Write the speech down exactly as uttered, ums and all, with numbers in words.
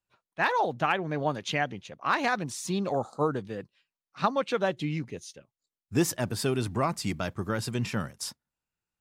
That all died when they won the championship. I haven't seen or heard of it. How much of that do you get still? This episode is brought to you by Progressive Insurance.